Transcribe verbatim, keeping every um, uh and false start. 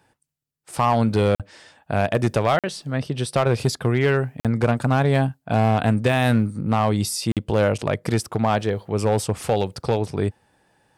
found uh, uh, Eddie Tavares when he just started his career in Gran Canaria. Uh, and then now you see players like Crist Comadje, who was also followed closely